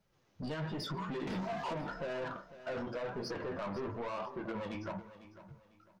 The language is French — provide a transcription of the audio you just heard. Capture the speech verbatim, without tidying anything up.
Bien qu'essoufflé, Combeferre ajouta que c'était un devoir de donner l'exemple.